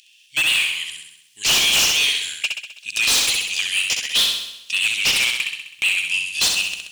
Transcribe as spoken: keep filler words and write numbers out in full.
Many, however, were so flared that they succumbed to their injuries, the English captain being among this number.